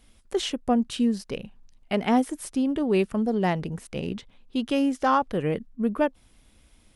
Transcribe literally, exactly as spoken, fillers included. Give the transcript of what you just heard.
the ship on Tuesday, and as it steamed away from the landing stage, he gazed after it regretfully.